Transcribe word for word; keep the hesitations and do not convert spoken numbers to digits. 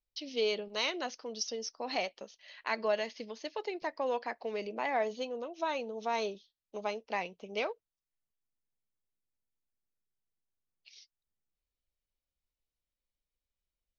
cativeiro, né, nas condições corretas. Agora, se você for tentar colocar com ele maiorzinho, não vai, não vai, não vai entrar, entendeu?